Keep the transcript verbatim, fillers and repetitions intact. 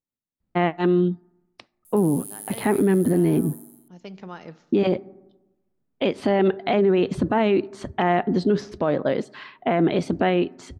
Um, oh, I can't remember the name. I think I might have. Yeah. It's um anyway, it's about uh there's no spoilers. Um it's about